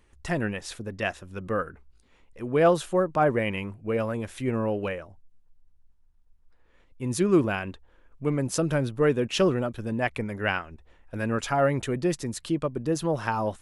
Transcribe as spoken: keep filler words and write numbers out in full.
tenderness for the death of the bird. It wails for it by raining, wailing a funeral wail. In Zululand, women sometimes bury their children up to the neck in the ground, and then retiring to a distance keep up a dismal howl